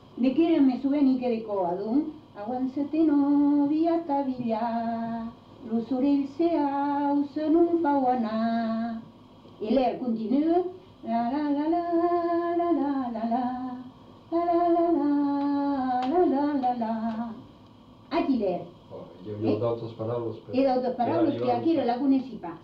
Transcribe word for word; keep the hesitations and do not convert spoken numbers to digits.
Nekeren mezuenik edikoa du, hauan zeteno biatabila, luzuriltzea uzenun fauana. Et l'air continue, la la la la la la la la, la la la la la la la la. Aquí l'air. Hi havia d'altres paraules. Hi ha d'altres paraules que aquí la la coneixi pas.